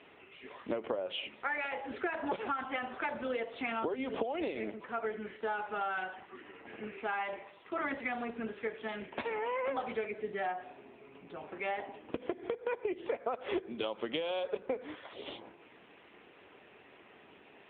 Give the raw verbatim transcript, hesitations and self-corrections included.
No press. Alright guys, subscribe for more content. Subscribe to Juliet's channel. Where are you pointing? Some covers and stuff uh, inside. Twitter, Instagram, links in the description. I love you, Dougie, to death. Don't forget. Don't forget.